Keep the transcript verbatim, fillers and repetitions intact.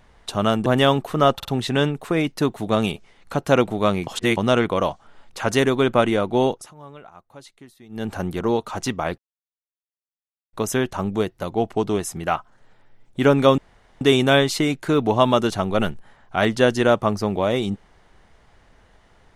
전한 반영 쿠나트 통신은 쿠웨이트 국왕이 카타르 국왕에게 전화를 걸어 자제력을 발휘하고 상황을 악화시킬 수 있는 단계로 가지 말 것을 당부했다고 보도했습니다. 이런 가운데 이날 셰이크 모하마드 장관은 알자지라 방송과의